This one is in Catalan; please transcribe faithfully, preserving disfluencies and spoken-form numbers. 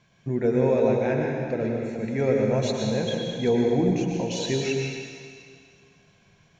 L'orador elegant però inferior a Demòstenes i a alguns els seus.